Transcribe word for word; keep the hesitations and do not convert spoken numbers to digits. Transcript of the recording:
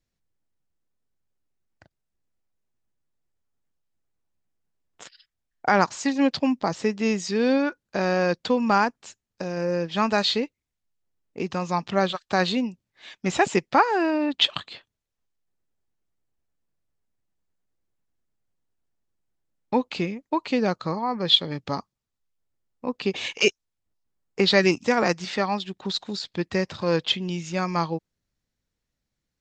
Alors, si je ne me trompe pas, c'est des œufs, euh, tomates, euh, viande hachée et dans un plat genre tagine. Mais ça, c'est pas euh, turc. Ok, ok, d'accord. Ah, bah, je savais pas. Ok. Et, et j'allais dire la différence du couscous, peut-être euh, tunisien, marocain.